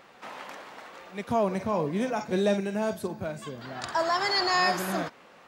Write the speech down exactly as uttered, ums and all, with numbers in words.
Nicole, Nicole, you look like a lemon and herb sort of person. Like, a lemon and herb.